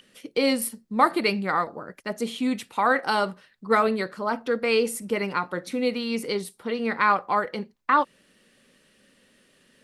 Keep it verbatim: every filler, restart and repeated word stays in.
is marketing your artwork. That's a huge part of growing your collector base, getting opportunities, is putting your out art in out